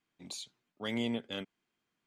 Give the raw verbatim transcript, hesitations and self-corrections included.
ringing